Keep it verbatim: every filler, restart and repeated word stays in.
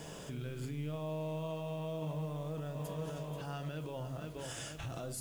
لزیارت همه با هم از